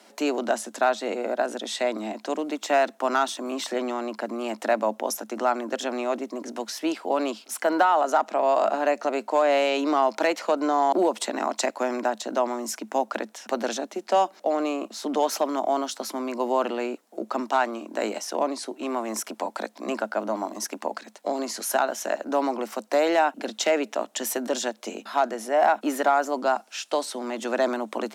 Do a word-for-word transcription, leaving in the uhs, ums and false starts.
da se traži razrješenje Turudića, jer po našem mišljenju on nikad nije trebao postati glavni državni odvjetnik zbog svih onih skandala, zapravo rekla bi, koje je imao prethodno. Uopće ne očekujem da će Domovinski pokret podržati to. Oni su doslovno ono što smo mi govorili u kampanji da jesu. Oni su imovinski pokret, nikakav Domovinski pokret. Oni su sada se domogli fotelja, grčevito će se držati ha de zea iz razloga što su u međuvremenu politički